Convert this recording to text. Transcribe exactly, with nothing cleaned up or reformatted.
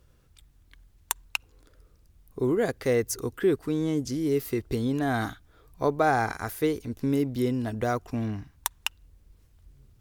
Owura Kurt Okraku nye G F A panyin a ɔbaa afe mpem abien na do akron.